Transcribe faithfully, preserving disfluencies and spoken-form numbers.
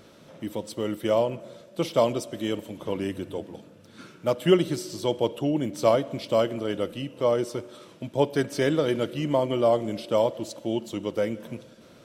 wie vor zwölf Jahren, das Standesbegehren von Kollege Dobler. Natürlich ist es opportun, in Zeiten steigender Energiepreise und potenzieller Energiemangellagen den Status quo zu überdenken.